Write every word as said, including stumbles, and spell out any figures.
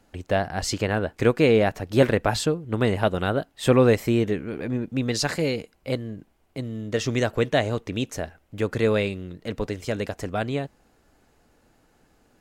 Así que nada, creo que hasta aquí el repaso, no me he dejado nada. Solo decir, mi, mi mensaje en, en resumidas cuentas es optimista. Yo creo en el potencial de Castlevania.